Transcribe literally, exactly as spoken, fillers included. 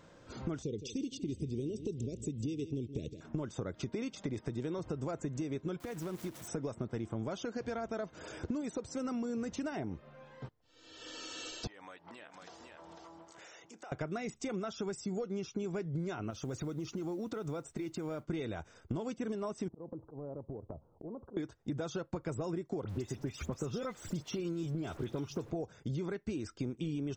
ноль сорок четыре четыреста девяносто двадцать девять ноль пять. ноль сорок четыре четыреста девяносто двадцать девять ноль пять. Звонки согласно тарифам ваших операторов. Ну и, собственно, мы начинаем. Тема дня. Итак, одна из тем нашего сегодняшнего дня, нашего сегодняшнего утра, двадцать третьего апреля. Новый терминал Симферопольского аэропорта. Он открыт и даже показал рекорд десять тысяч пассажиров в течение дня. При том, что по европейским и международным